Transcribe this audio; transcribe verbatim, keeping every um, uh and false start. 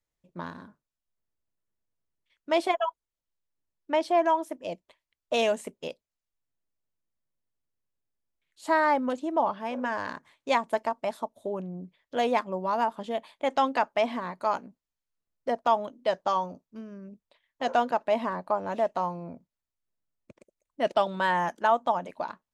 มาไม่ใช่ร่องไม่ใช่ร่องสิบเอ็ดเอวสิบเอ็ดใช่มือที่หมอให้มาอยากจะกลับไปขอบคุณเลยอยากรู้ว่าแบบเขาช่วยเดี๋ยวต้องกลับไปหาก่อนเดี๋ยวต้องเดี๋ยวต้องอืมเดี๋ยวต้องกลับไปหาก่อนแล้วเดี๋ยวต้องเดี๋ยวต้องมาเล่าต่อดีกว่า